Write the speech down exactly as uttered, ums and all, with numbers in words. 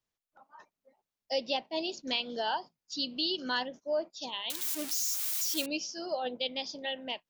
A Japanese manga, Chibi Maruko-chan, puts Shimizu on the national map.